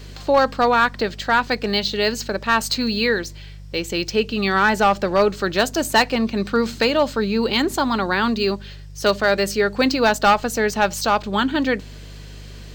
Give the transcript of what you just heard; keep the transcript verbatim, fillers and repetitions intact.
for proactive traffic initiatives for the past two years. They say taking your eyes off the road for just a second can prove fatal for you and someone around you. So far this year, Quinte West officers have stopped one hundred